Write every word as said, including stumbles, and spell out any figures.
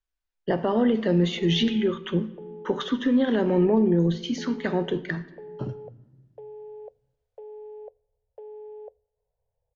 La parole est à Monsieur Gilles Lurton, pour soutenir l'amendement numéro six cent quarante-quatre.